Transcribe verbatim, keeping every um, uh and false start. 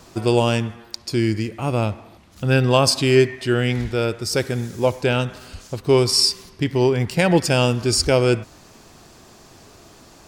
the line to the other. And then last year, during the, the second lockdown, of course, people in Campbelltown discovered